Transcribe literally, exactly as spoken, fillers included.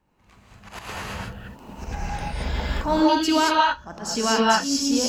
こんにちは。私はチンシエ。